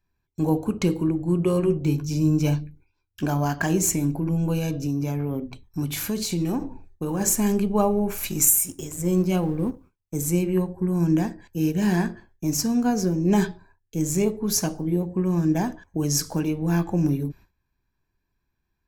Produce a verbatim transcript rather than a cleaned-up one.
ng'okutte ku luguudo oludda e Jinja nga waakayisa enkulungo ya Jinja Road. Mu kifo kino we wasangibwa woofiisi ez'enjawulo ez'ebyokulonda era ensonga zonna ezeekuusa ku byokulonda we zikolebwako mu Uganda.